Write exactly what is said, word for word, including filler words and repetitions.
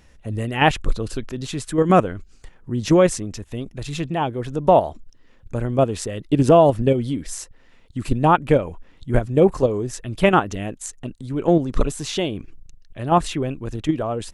And then Ashbuttel took the dishes to her mother, rejoicing to think that she should now go to the ball. But her mother said, "It is all of no use. You cannot go. You have no clothes and cannot dance, and you would only put us to shame." And off she went with her two daughters